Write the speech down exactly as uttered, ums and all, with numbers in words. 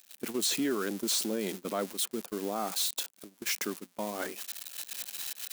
It was here in this lane that I was with her last, and wished her good-bye.